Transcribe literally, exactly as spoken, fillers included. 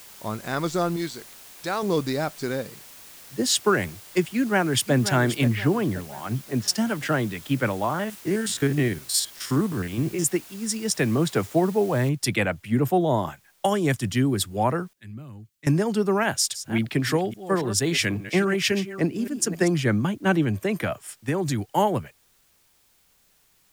on Amazon Music. Download the app today. This spring, if you'd rather spend time enjoying your lawn instead of trying to keep it alive, here's good news. TruGreen is the easiest and most affordable way to get a beautiful lawn. All you have to do is water and mow, and they'll do the rest. Weed control, fertilization, aeration, and even some things you might not even think of. They'll do all of it.